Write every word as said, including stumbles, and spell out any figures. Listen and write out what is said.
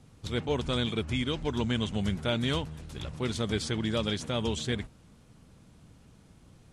Reportan el retiro, por lo menos momentáneo, de la Fuerza de Seguridad del Estado cerca